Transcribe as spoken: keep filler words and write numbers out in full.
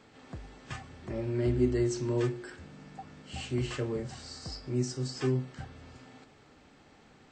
And maybe they smoke shisha with miso soup.